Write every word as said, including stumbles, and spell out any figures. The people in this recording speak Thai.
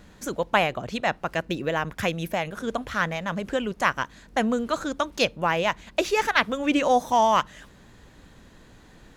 รู้สึกว่าแปลกอ่ะที่แบบปกติเวลาใครมีแฟนก็คือต้องพาแนะนำให้เพื่อนรู้จักอ่ะแต่มึงก็คือต้องเก็บไว้อ่ะไอ้เหี้ยขนาดมึงวิดีโอคอลอ่ะ